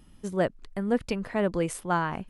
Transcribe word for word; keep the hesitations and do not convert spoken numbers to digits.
lipped and looked incredibly sly.